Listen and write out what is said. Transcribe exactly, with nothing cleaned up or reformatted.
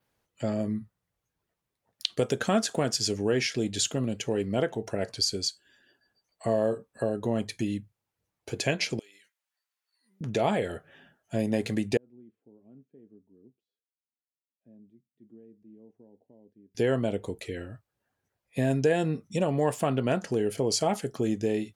Um, but the consequences of racially discriminatory medical practices are are going to be potentially dire. I mean, they can be deadly for unfavored groups and degrade the overall quality of their medical care. And then, you know, more fundamentally or philosophically, they